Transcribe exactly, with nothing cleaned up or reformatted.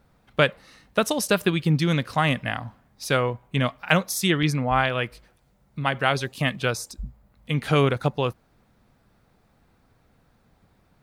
But that's all stuff that we can do in the client now. So, you know, I don't see a reason why like my browser can't just encode a couple of